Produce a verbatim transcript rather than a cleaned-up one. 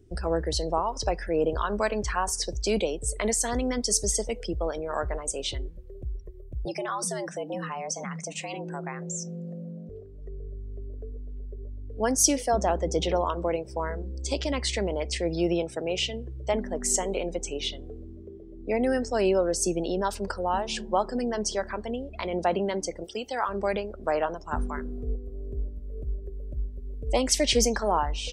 coworkers involved by creating onboarding tasks with due dates and assigning them to specific people in your organization. You can also include new hires in active training programs. Once you've filled out the digital onboarding form, take an extra minute to review the information, then click Send Invitation. Your new employee will receive an email from Collage welcoming them to your company and inviting them to complete their onboarding right on the platform. Thanks for choosing Collage.